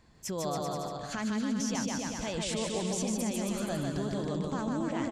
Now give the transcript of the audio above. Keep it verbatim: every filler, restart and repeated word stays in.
做哈尼印象，他也说我们现在有很多的文化污染。